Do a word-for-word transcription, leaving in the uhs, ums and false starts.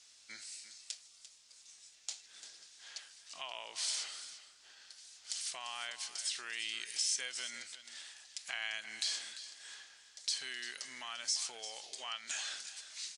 of five, three, seven, and two minus four, one.